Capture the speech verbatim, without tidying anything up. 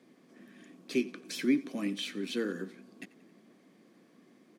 Keep three points reserve